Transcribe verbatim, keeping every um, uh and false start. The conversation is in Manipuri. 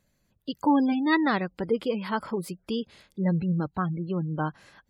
ꯏꯀꯣ ꯂꯥꯏꯅꯥ ꯅꯥꯔꯛꯄꯗꯒꯤ ꯑꯩꯍꯥꯛ ꯍꯧꯖꯤꯛꯇꯤ ꯂꯝꯕꯤ ꯃꯄꯥꯟꯗ ꯌꯣꯟꯕ